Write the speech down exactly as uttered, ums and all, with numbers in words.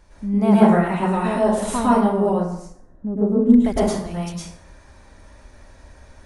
Never have I heard finer words, nor the lute better made.